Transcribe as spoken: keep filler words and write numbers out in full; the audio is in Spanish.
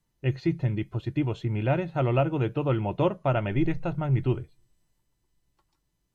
Existen dispositivos similares a lo largo de todo el motor para medir estas magnitudes.